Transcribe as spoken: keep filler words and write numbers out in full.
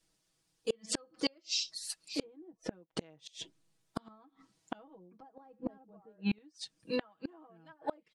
In a soap dish. In a soap dish. Uh huh. Oh. But like, not like, was it used? No, no, no, not like